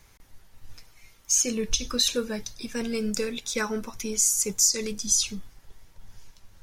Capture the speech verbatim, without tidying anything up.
C'est le Tchécoslovaque Ivan Lendl qui a remporté cette seule édition.